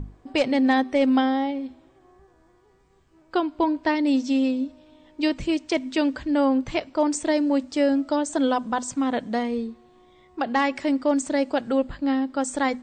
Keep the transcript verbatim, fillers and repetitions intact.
ពាក្យអ្នកណាទេម៉ែកំពុងតែនិយាយយោធាចិត្តយងក្នុងធាក់កូនស្រីមួយជើងក៏សន្លប់បាត់ស្មារតីម្ដាយឃើញកូនស្រីគាត់ដួលផ្ងាក៏ស្រែក